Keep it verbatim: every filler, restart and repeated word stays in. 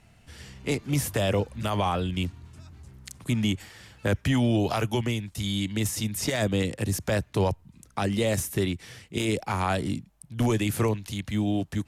e mistero Navalny. Quindi eh, più argomenti messi insieme rispetto a, agli esteri e ai due dei fronti più, più